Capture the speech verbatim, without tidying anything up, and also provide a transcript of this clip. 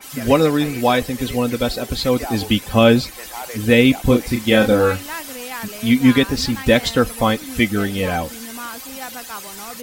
one of the reasons why I think is one of the best episodes is because they put together, you, you get to see Dexter fi- figuring it out.